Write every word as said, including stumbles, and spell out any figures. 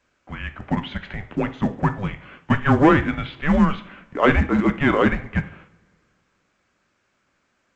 You could put up sixteen points so quickly. But you're right, and the Steelers, I didn't, again, I didn't get,